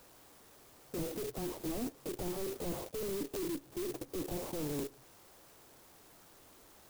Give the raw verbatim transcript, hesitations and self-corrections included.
Le suspension est un ressort semi-elliptique et contrôlé.